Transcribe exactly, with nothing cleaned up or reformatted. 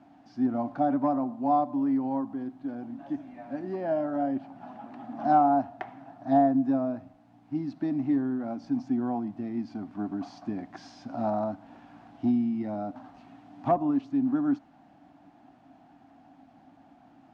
you know, kind of on a wobbly orbit. Uh, yeah, right. Uh, and uh, he's been here uh, since the early days of River Styx. Uh, he uh, published in River